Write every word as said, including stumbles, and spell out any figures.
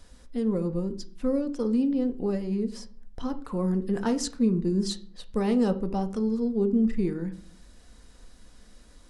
and rowboats furrowed the lenient waves. Popcorn and ice cream booths sprang up about the little wooden pier.